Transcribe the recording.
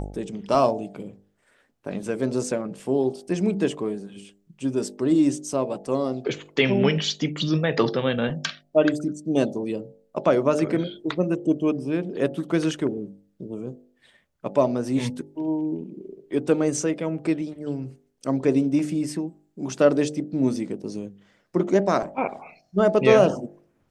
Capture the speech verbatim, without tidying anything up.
tens Metallica, tens Avenged Sevenfold, tens muitas coisas. Judas Priest, Sabaton, Pois porque tem são muitos tipos de metal também, não é? vários tipos de metal, já. Opá, eu basicamente, Pois. a banda que eu estou a dizer, é tudo coisas que eu ouço, estás a ver? Opá, mas Hum. isto, eu também sei que é um bocadinho, é um bocadinho difícil gostar deste tipo de música, estás a ver? Porque, epá, Ah, não é para toda a yeah. gente.